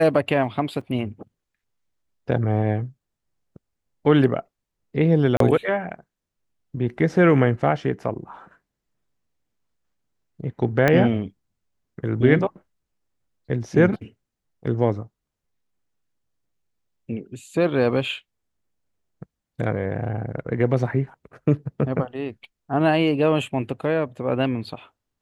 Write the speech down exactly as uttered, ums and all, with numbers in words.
هيبقى كام؟ خمسة اتنين. تمام. قول لي بقى، ايه اللي لو قول لي. وقع بيتكسر وما ينفعش يتصلح؟ الكوباية، امم البيضة، امم السر، الفازة. السر يا باشا. يعني إجابة صحيحة. عيب عليك، انا اي اجابه مش منطقيه بتبقى دايما صح.